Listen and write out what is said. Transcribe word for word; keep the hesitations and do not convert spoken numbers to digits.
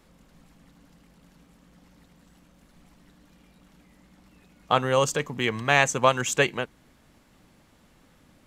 Unrealistic would be a massive understatement.